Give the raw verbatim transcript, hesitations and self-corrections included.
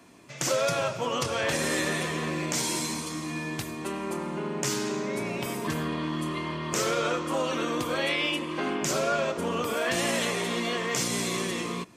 Purple rain, purple rain, purple rain.